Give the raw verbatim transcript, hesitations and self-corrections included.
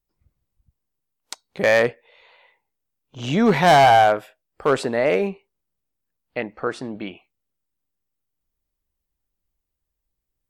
Okay? You have person A and person B.